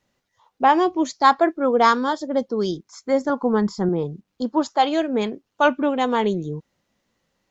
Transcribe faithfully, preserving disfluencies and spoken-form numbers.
Vam apostar per programes gratuïts des del començament i, posteriorment, pel programari lliure.